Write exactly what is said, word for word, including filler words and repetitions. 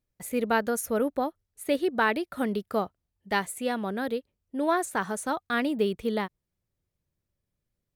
ଆଶୀର୍ବାଦ ସ୍ବରୂପ ସେହି ବାଡ଼ି ଖଣ୍ଡିକ ଦାଶିଆ ମନରେ ନୂଆ ସାହସ ଆଣି ଦେଇଥିଲା ।